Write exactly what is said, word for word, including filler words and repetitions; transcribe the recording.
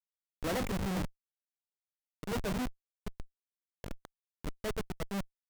ولكن